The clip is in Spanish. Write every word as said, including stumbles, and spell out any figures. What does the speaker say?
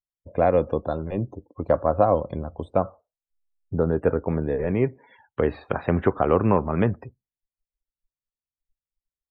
Claro, totalmente, porque ha pasado en la costa donde te recomendarían ir, pues hace mucho calor normalmente.